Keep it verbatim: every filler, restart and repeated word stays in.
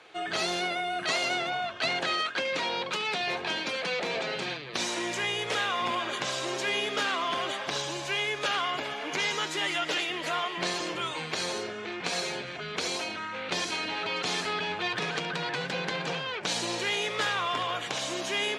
Dream